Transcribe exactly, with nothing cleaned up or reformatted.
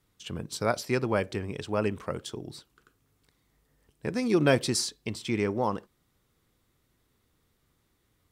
instrument. So that's the other way of doing it as well in Pro Tools. The thing you'll notice in Studio One